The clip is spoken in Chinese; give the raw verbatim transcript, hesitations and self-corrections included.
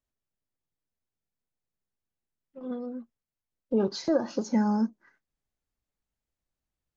嗯，有趣的事情，